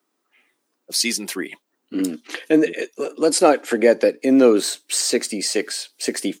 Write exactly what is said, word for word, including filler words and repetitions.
of season three. Mm. And let's not forget that in those sixty-six, sixty,